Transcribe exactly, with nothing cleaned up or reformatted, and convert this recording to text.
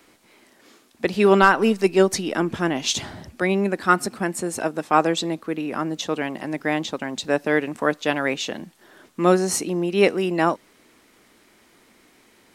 But he will not leave the guilty unpunished, bringing the consequences of the father's iniquity on the children and the grandchildren to the third and fourth generation. Moses immediately knelt